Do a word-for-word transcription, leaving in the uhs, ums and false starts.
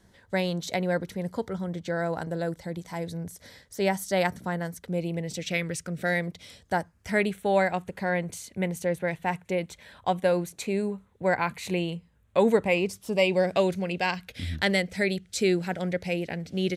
ranged anywhere between a couple of hundred euro and the low thirty thousands. So yesterday at the Finance Committee, Minister Chambers confirmed that thirty-four of the current ministers were affected. Of those, two were actually overpaid, so they were owed money back, mm-hmm. and then thirty-two had underpaid and needed